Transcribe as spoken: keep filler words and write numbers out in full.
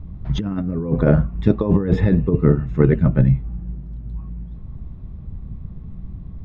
John LaRocca took over as head booker for the company.